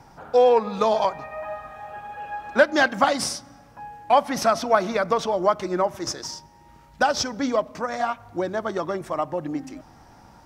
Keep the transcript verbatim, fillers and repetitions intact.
Oh Lord, let me advise officers who are here, those who are working in offices. That should be your prayer whenever you're going for a board meeting.